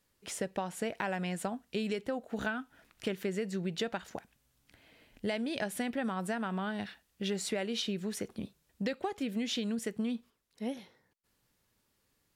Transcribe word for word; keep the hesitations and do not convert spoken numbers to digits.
qui se passait à la maison et il était au courant qu'elle faisait du Ouija parfois. L'ami a simplement dit à ma mère « Je suis allée chez vous cette nuit. » « De quoi t'es venue chez nous cette nuit? » Hey.